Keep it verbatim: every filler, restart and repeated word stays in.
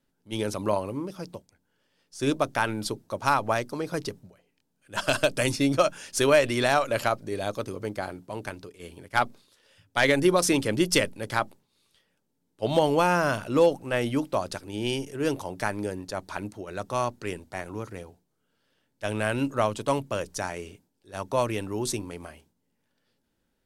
มีเงินสำรองแล้วไม่ค่อยตกซื้อประกันสุขภาพไว้ก็ไม่ค่อยเจ็บป่วยนะแต่จริงๆก็ซื้อไว้ดีแล้วนะครับดีแล้วก็ถือว่าเป็นการป้องกันตัวเองนะครับไปกันที่วัคซีนเข็มที่เจ็ดนะครับผมมองว่าโลกในยุคต่อจากนี้เรื่องของการเงินจะผันผวนแล้วก็เปลี่ยนแปลงรวดเร็วดังนั้นเราจะต้องเปิดใจแล้วก็เรียนรู้สิ่งใหม่